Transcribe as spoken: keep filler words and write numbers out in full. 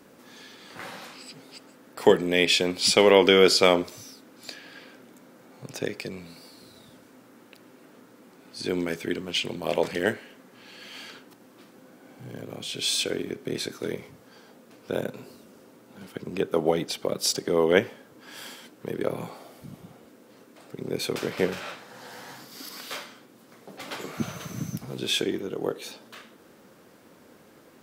coordination. So what I'll do is um, I'll take and zoom my three-dimensional model here, and I'll just show you basically that if I can get the white spots to go away. Maybe I'll bring this over here. I'll just show you that it works.